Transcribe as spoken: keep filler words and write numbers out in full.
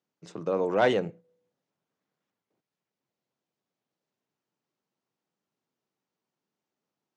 el soldado Ryan.